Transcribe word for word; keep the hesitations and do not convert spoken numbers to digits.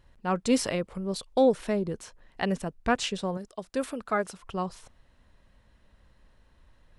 Now this apron was all faded, and it had patches on it of different kinds of cloth.